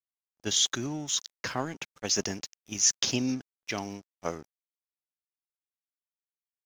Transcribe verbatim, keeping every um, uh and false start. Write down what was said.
The school's current president is Kim Jong-ho.